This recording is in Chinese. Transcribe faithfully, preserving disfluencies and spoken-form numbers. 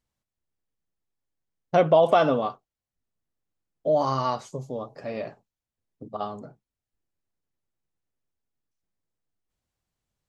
它是包饭的吗？哇，舒服，可以，很棒的。